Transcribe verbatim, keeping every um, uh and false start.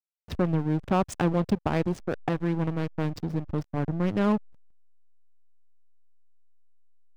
from the rooftops. I want to buy this for every one of my friends who's in postpartum right now.